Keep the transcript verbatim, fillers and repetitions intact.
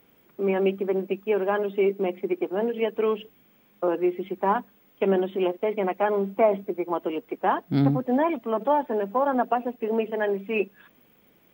μια μη κυβερνητική οργάνωση με εξειδικευμένους γιατρούς, φυσικά, και με νοσηλευτές για να κάνουν τεστ δειγματοληπτικά. Mm. Και από την άλλη, πλωτό ασθενεφόρο ανά πάσα στιγμή σε ένα νησί